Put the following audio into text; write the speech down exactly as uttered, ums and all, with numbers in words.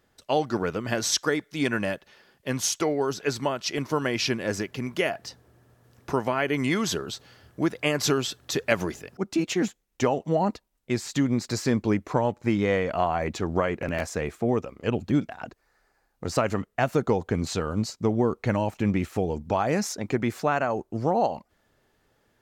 algorithm has scraped the internet and stores as much information as it can get, providing users with answers to everything. What teachers don't want is students to simply prompt the A I to write an essay for them. It'll do that. Aside from ethical concerns, the work can often be full of bias and can be flat out wrong.